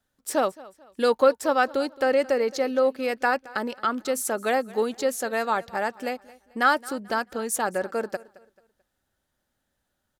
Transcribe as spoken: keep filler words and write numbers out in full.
उत्सव, लोकोत्सवांतूय तरेतरेचे लोक येतात आनी आमचे सगळे गोंयचे सगळे वाठारांतले नाच सुद्दां थंय सादर करतात.